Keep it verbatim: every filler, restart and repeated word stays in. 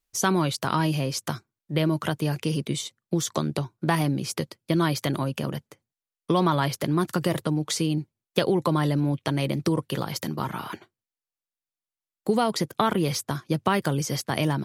Samoista aiheista, demokratia, kehitys, uskonto, vähemmistöt ja naisten oikeudet, lomalaisten matkakertomuksiin ja ulkomaille muuttaneiden turkkilaisten varaan. Kuvaukset arjesta ja paikallisesta elämästä